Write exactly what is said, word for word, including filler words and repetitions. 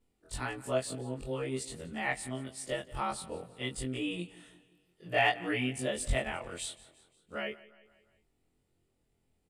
time-flexible employees to the maximum extent possible. And to me, that reads as ten hours, right?